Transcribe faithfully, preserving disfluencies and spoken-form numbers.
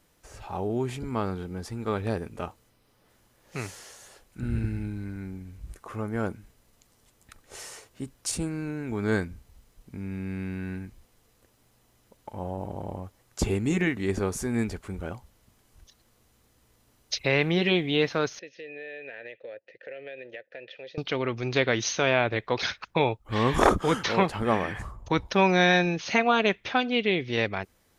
사오십만 원 주면 생각을 해야 된다. 음. 음, 그러면 이 친구는 음, 어, 재미를 위해서 쓰는 제품인가요? 재미를 위해서 쓰지는 않을 것 같아. 그러면은 약간 정신적으로 문제가 있어야 될 것 같고, 어? 어, 보통, 잠깐만. 보통은 생활의 편의를 위해 많이.